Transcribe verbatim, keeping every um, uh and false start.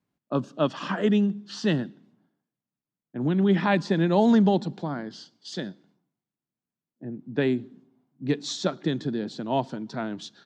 of, of hiding sin. And when we hide sin, it only multiplies sin. And they get sucked into this, and oftentimes